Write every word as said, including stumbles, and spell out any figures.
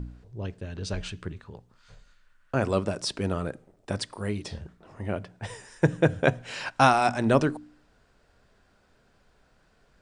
like that is actually pretty cool. I love that spin on it. That's great. Yeah. Oh my God. uh, another